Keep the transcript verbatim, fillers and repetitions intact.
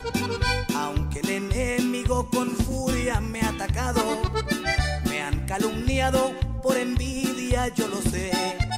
Aunque el enemigo con furia me ha atacado, me han calumniado por envidia, yo lo sé.